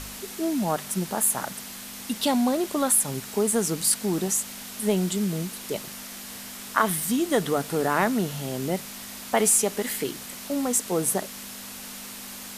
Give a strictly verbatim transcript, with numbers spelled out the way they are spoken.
e mortes no passado, e que a manipulação e coisas obscuras vêm de muito tempo. A vida do ator Armie Hammer parecia perfeita, uma esposa